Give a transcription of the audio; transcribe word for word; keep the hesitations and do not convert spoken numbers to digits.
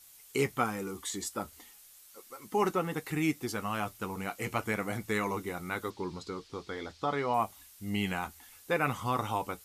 epäilyksistä. Pohditaan niitä kriittisen ajattelun ja epäterveen teologian näkökulmasta, jotka teille tarjoaa minä, teidän harhaopet-